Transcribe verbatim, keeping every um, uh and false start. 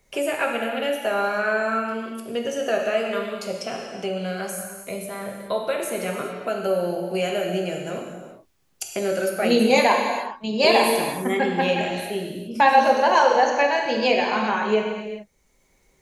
Que esa apenas me la estaba mm, viendo, se trata de una muchacha, de unas, esa, au pair se llama, cuando cuida a los niños, ¿no? En otros países. Niñera, niñera. Eso, una niñera, sí. Para nosotras adultas, para niñera, ajá. Y